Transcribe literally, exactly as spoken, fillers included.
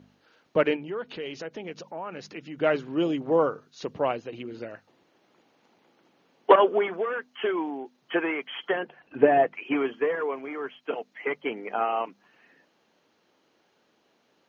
But in your case, I think it's honest if you guys really were surprised that he was there. Well, we were to to the extent that he was there when we were still picking. Um,